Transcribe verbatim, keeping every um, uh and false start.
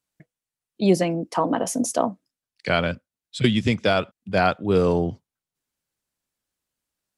using telemedicine still. Got it. So you think that that will